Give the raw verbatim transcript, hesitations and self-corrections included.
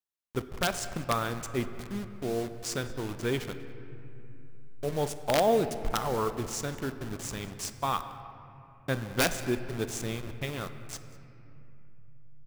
The press combines a twofold centralization. Almost all its power is centered in the same spot, and vested in the same hands.